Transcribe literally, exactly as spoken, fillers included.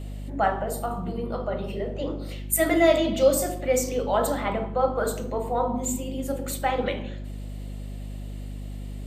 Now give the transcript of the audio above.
purpose of doing a particular thing. Similarly, Joseph Priestley also had a purpose to perform this series of experiments.